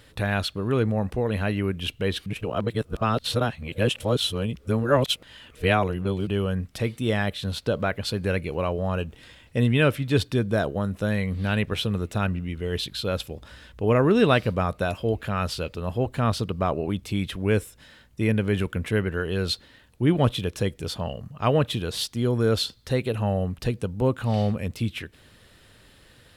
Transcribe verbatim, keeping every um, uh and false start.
task, but really more importantly, how you would just basically get the thoughts that I can get plus then we're also reality really doing, take the action, step back and say, did I get what I wanted? And if you know, if you just did that one thing, ninety percent of the time you'd be very successful. But what I really like about that whole concept and the whole concept about what we teach with the individual contributor is we want you to take this home. I want you to steal this, take it home, take the book home, and teach your